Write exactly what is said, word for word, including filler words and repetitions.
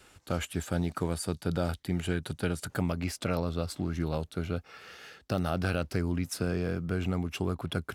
tá Štefánikova sa teda tým, že je to teraz taká magistrála, zaslúžila o to, že tá nádhera tej ulice je bežnému človeku tak